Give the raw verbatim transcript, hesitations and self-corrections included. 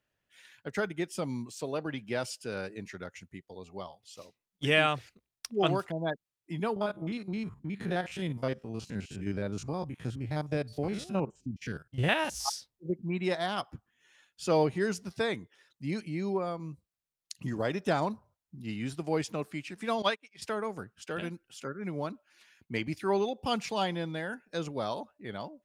I've tried to get some celebrity guest uh, introduction people as well. So yeah, we'll um, work on that. You know what? We we we could actually invite the listeners to do that as well, because we have that voice note feature. Yes, Civic Media app. So here's the thing: you you um you write it down. You use the voice note feature. If you don't like it, you start over. Start yeah. in, start a new one. Maybe throw a little punchline in there as well. You know,